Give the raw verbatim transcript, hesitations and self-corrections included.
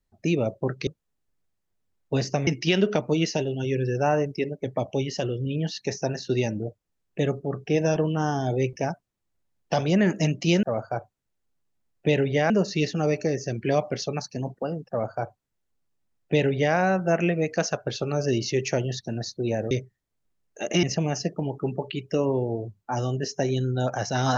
activa, porque pues también entiendo que apoyes a los mayores de edad, entiendo que apoyes a los niños que están estudiando, pero ¿por qué dar una beca? También en- entiendo trabajar, pero ya no, si es una beca de desempleo a personas que no pueden trabajar, pero ya darle becas a personas de dieciocho años que no estudiaron, eh, se me hace como que un poquito a dónde está yendo, a,